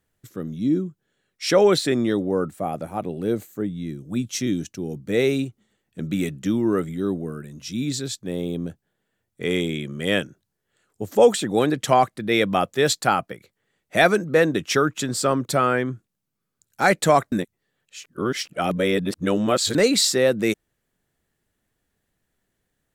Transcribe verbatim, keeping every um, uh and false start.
from you. Show us in your word, Father, how to live for you. We choose to obey and be a doer of your word. In Jesus' name, amen. Well, folks, are going to talk today about this topic. Haven't been to church in some time? I talked to the church, and they said they